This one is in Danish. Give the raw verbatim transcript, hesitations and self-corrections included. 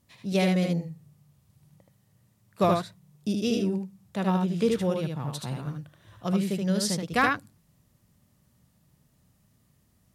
jamen, godt, i E U, der var vi lidt hurtigere på aftrækkeren, og vi fik noget sat i gang,